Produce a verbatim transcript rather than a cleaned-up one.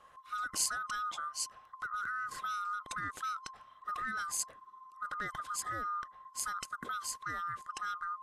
looks so dangerous, that the whole three leaped to their feet, and Ulas, with the back of his hand, sent the cross flying off the table.